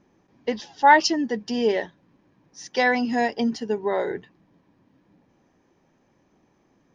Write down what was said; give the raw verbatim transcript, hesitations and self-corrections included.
It frightened the deer, scaring her into the road.